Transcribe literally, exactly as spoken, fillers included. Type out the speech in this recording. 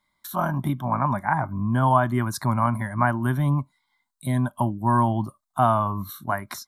fun people. And I'm like, I have no idea what's going on here. Am I living in a world of like